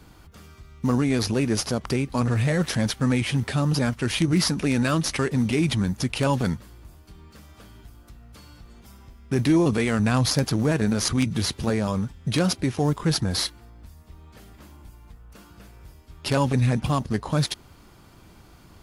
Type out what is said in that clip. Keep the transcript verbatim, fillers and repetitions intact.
Maria's latest update on her hair transformation comes after she recently announced her engagement to Kelvin. The duo they are now set to wed in a sweet display on Just Before Christmas. Kelvin had popped the question